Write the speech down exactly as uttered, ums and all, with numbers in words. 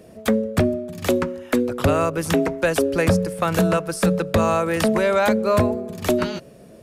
The club isn't the best place to find a lover, so the bar is where I go.